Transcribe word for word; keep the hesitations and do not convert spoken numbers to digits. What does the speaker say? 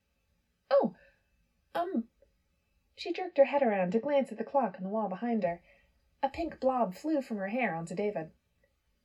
Oh, um, she jerked her head around to glance at the clock on the wall behind her. A pink blob flew from her hair onto David.